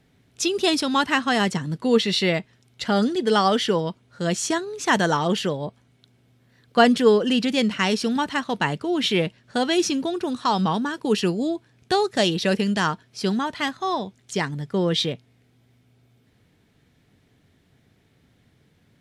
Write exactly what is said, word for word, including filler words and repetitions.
今天熊猫太后要讲的故事是城里的老鼠和乡下的老鼠。关注荔枝电台熊猫太后摆故事和微信公众号毛妈故事屋，都可以收听到熊猫太后讲的故事。